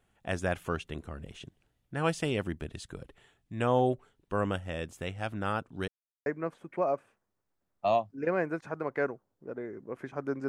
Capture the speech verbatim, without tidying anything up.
as that first incarnation. Now I say every bit as good. No Burma heads, they have not written. لعيب نفسه توقف اه ليه ما ينزلش حد مكانه؟ يعني ما فيش حد ينزل